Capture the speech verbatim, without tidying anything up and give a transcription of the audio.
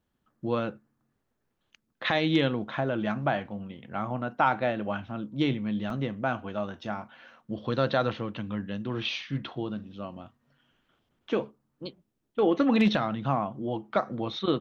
我开夜路开了两百公里，然后呢，大概晚上夜里面两点半回到的家。我回到家的时候，整个人都是虚脱的，你知道吗？就你就我这么跟你讲，你看啊，我刚我是